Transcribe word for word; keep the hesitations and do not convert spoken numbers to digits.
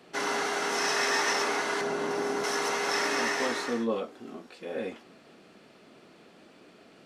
A closer look. Okay.